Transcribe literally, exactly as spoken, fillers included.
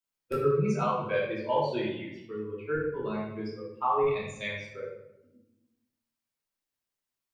The Burmese alphabet is also used for the liturgical languages of Pali and Sanskrit.